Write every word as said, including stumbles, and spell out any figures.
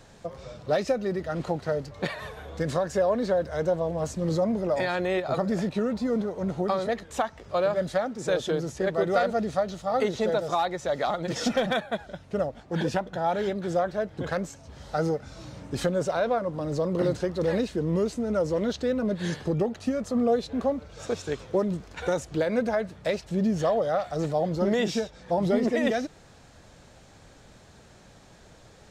Leichtathletik anguckt halt. Den fragst du ja auch nicht halt, Alter, warum hast du nur eine Sonnenbrille auf? Ja, nee, da kommt die Security und, und holt dich weg. Zack, oder? Und entfernt dich aus dem System, ja, gut, weil du einfach die falsche Frage ich gestellt hast. Ich hinterfrage es ja gar nicht. Genau. Und ich habe gerade eben gesagt halt, du kannst, also ich finde es albern, ob man eine Sonnenbrille trägt oder nicht. Wir müssen in der Sonne stehen, damit dieses Produkt hier zum Leuchten kommt. Das ist richtig. Und das blendet halt echt wie die Sau, ja? Also warum soll ich, mich. Nicht, warum soll ich denn nicht?